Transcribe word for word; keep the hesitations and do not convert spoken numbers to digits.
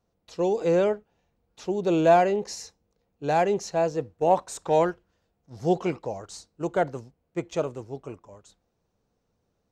throw air through the larynx. Larynx has a box called vocal cords. Look at the picture of the vocal cords.